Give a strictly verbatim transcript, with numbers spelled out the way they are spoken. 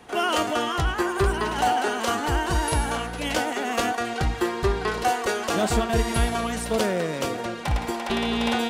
Já sou a Nermina e Mamãe Estourei.